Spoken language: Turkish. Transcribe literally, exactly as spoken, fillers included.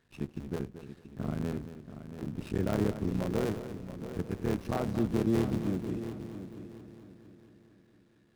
şekilde yani, yani bir şeyler yapılmalı. P T T sadece geriye gidiyor değil.